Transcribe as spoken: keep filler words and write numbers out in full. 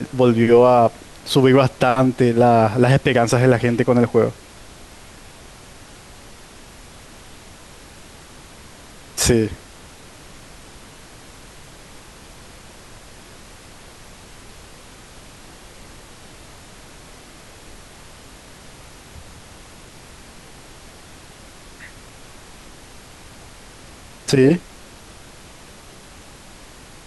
volvió a subir bastante la- las esperanzas de la gente con el juego. Sí, sí,